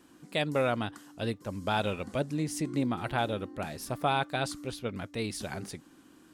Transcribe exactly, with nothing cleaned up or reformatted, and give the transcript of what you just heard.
क्यानबरामा अधिकतम बाह्र र बदली, सिडनीमा अठार र प्राय सफा आकाश, ब्रिस्बेनमा तेइस र आंशिक